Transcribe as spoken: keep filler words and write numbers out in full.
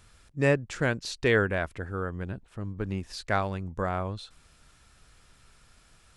Ned Trent stared after her a minute from beneath scowling brows.